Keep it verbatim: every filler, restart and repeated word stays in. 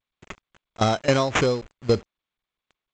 Uh, and also the